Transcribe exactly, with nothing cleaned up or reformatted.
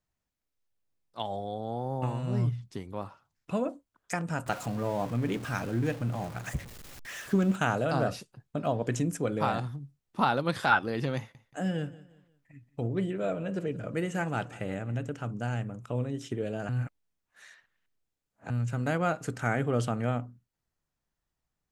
อ๋อเอเฮ้ยอเจ๋งว่ะเพราะว่าการผ่าตัดของเราอะมันไม่ได้ผ่าแล้วเลือดมันออกอะคือมันผ่าแล้วมันแบบอ่าใช่มันออกมาเป็นชิ้นส่วนเลยผ่าอะผ่าแล้วมันขาดเลยใช่ไหมเออผมก็คิดว่ามันน่าจะเป็นแบบไม่ได้สร้างบาดแผลมันน่าจะทำได้มั้งเขาน่าจะคิดไว้แล้วล่ะอ่าทำได้ว่าสุดท้ายโฮโลซอนก็